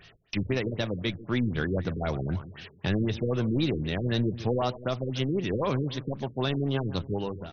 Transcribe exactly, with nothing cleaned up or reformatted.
You see that you have to have a big freezer, you have to buy one, and then you throw the meat in there, and then you pull out stuff as you need it. Oh, here's a couple filet mignons to pull those out.